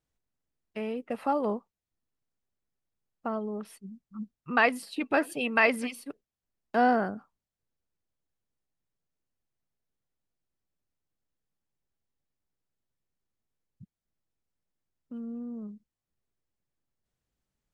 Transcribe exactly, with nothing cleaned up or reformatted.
Eita, falou. Falou sim. Mas, tipo assim, mas isso. Ah, hum,